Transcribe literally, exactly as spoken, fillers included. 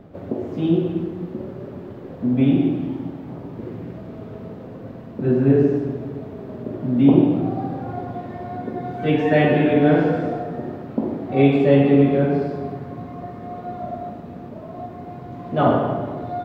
C, B, this is D, six centimeters, eight centimeters. Now